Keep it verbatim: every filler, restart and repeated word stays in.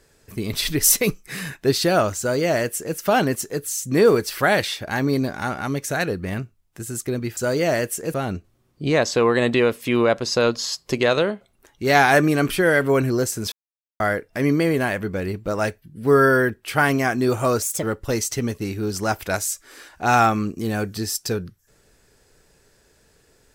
the introducing the show. So yeah, it's it's fun. It's it's new. It's fresh. I mean, I, I'm excited, man. This is gonna be so yeah. It's it's fun. Yeah. So we're gonna do a few episodes together. Yeah. I mean, I'm sure everyone who listens. Are, I mean, maybe not everybody, but like we're trying out new hosts to replace Timothy, who's left us. Um, you know, just to.